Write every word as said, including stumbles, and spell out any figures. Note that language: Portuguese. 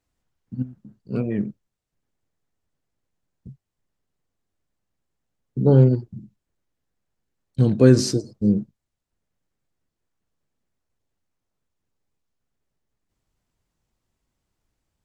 E, não, não penso assim.